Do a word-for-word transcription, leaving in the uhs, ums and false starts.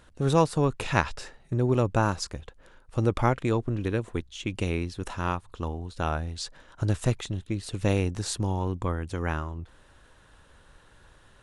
There was also a cat in a willow basket, from the partly opened lid of which she gazed with half-closed eyes, and affectionately surveyed the small birds around.